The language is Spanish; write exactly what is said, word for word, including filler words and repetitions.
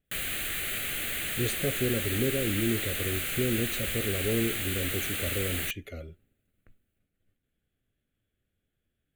Esta fue la primera y única producción hecha por LaBorde durante su carrera musical.